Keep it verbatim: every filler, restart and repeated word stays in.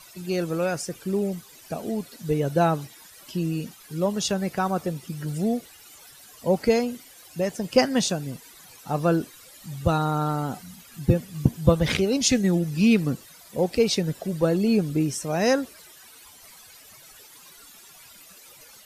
עגל ולא יעשה כלום, טעות בידיו, כי לא משנה כמה אתם תגבו, אוקיי? בעצם כן משנה, אבל ב, ב, במחירים שנהוגים, אוקיי, שמקובלים בישראל,